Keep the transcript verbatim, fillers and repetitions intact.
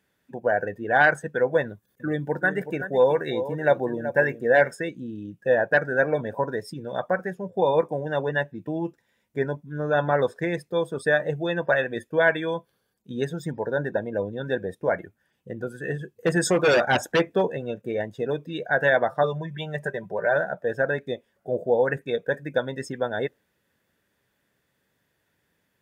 para retirarse, pero bueno, lo importante es que el jugador eh, tiene la voluntad de quedarse y tratar de dar lo mejor de sí, ¿no? Aparte es un jugador con una buena actitud, que no, no da malos gestos, o sea, es bueno para el vestuario y eso es importante también, la unión del vestuario. Entonces es, ese es otro aspecto en el que Ancelotti ha trabajado muy bien esta temporada, a pesar de que con jugadores que prácticamente se iban a ir.